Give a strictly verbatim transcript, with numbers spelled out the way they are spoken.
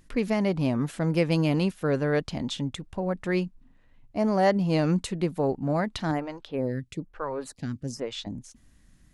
prevented him from giving any further attention to poetry, and led him to devote more time and care to prose compositions.